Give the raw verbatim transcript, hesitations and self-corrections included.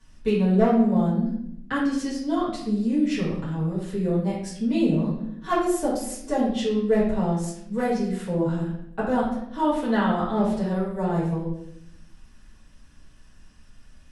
been a long one, and it is not the usual hour for your next meal, have a substantial repast ready for her about half an hour after her arrival.